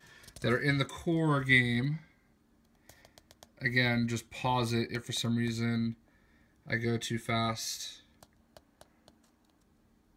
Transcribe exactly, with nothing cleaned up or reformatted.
that are in the core game. Again, just pause it if for some reason I go too fast.